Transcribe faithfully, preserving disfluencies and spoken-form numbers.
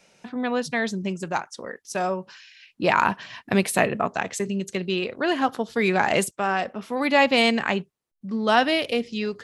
from your listeners and things of that sort. So yeah, I'm excited about that because I think it's going to be really helpful for you guys. But before we dive in, I love it if you